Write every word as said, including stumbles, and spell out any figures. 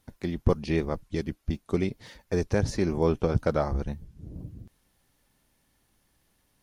che gli porgeva piedi piccoli e detersi il volto al cadavere.